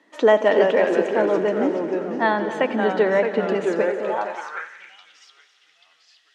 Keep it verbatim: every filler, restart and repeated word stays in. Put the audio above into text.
This letter addresses fellow women, and the second is directed to Swift.